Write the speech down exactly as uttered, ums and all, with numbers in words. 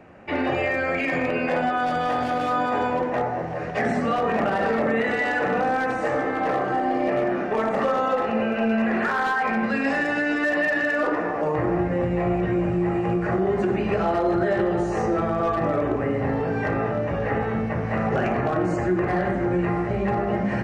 Through everything